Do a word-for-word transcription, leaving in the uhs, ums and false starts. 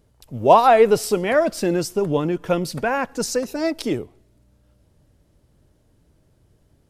why the Samaritan is the one who comes back to say thank you.